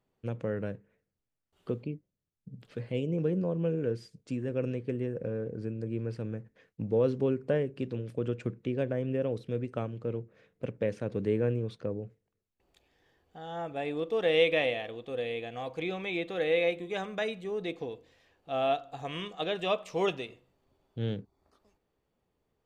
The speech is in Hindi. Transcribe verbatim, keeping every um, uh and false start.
ना पड़ रहा है, क्योंकि है ही नहीं भाई नॉर्मल चीज़ें करने के लिए अ, जिंदगी में समय। बॉस बोलता है कि तुमको जो छुट्टी का टाइम दे रहा हूँ उसमें भी काम करो, पर पैसा तो देगा नहीं उसका वो। हाँ भाई, वो तो रहेगा यार, वो तो रहेगा नौकरियों में, ये तो रहेगा ही, क्योंकि हम भाई जो देखो, आ, हम अगर जॉब छोड़ दे हम्म।